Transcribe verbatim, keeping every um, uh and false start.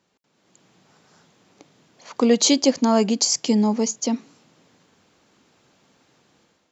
включи технологические новости